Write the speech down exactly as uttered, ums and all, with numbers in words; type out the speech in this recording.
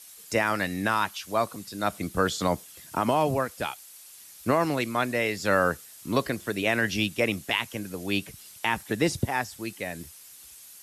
down a notch. Welcome to Nothing Personal. I'm all worked up. Normally Mondays are, I'm looking for the energy, getting back into the week. After this past weekend,